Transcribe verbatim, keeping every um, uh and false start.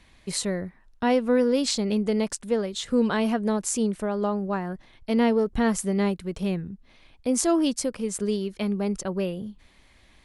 Sir, I have a relation in the next village whom I have not seen for a long while, and I will pass the night with him. And so he took his leave and went away.